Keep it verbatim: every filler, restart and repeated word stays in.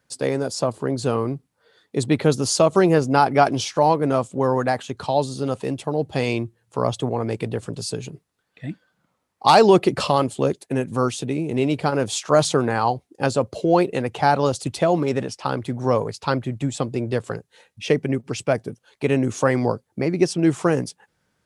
stay in that suffering zone is because the suffering has not gotten strong enough where it actually causes enough internal pain for us to want to make a different decision. Okay. I look at conflict and adversity and any kind of stressor now as a point and a catalyst to tell me that it's time to grow. It's time to do something different, shape a new perspective, get a new framework, maybe get some new friends,